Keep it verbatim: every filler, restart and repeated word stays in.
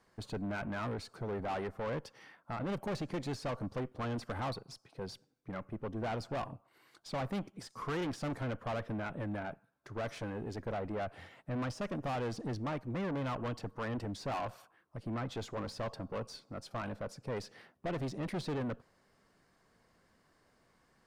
interested in that now. There's clearly value for it. Uh, and then, of course, he could just sell complete plans for houses because, you know, people do that as well. So I think creating some kind of product in that in that direction is a good idea. And my second thought is, is Mike may or may not want to brand himself. Like he might just want to sell templates. That's fine if that's the case. But if he's interested in the